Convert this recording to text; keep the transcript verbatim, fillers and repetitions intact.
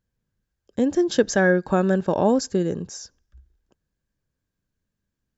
Internships are a requirement for all students